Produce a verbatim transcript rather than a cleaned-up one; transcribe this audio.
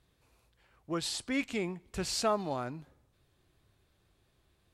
was speaking to someone